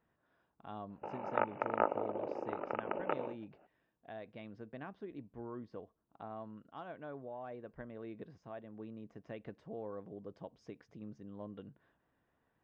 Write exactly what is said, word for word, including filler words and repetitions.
Um, since then, we've drawn four, lost six, and our Premier League uh, games have been absolutely brutal. Um, I don't know why the Premier League are deciding we need to take a tour of all the top six teams in London.